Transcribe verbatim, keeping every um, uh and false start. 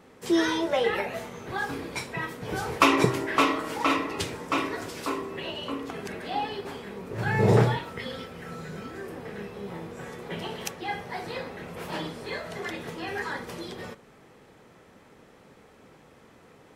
See you later.